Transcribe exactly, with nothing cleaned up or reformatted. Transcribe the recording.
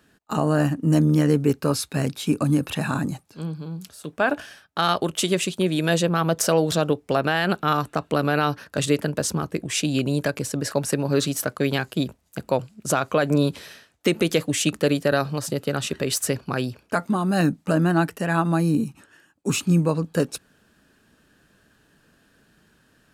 ale neměli by to s péčí o ně přehánět. Mm-hmm, super. A určitě všichni víme, že máme celou řadu plemen a ta plemena, každý ten pes má ty uši jiný, tak jestli bychom si mohli říct takový nějaký jako základní typy těch uší, který teda vlastně ti naši pejsci mají. Tak máme plemena, která mají ušní boltec